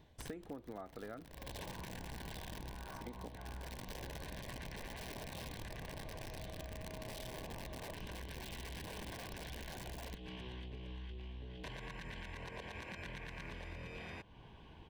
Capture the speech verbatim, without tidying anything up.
sem controlar, tá ligado? Sem controlar.